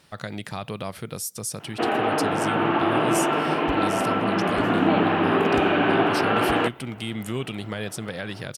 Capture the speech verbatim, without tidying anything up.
starker Indikator dafür, dass, dass natürlich die Kommerzialisierung da ist und dass es da auch einen entsprechenden Markt wahrscheinlich für gibt und geben wird. Und ich meine, jetzt sind wir ehrlich, als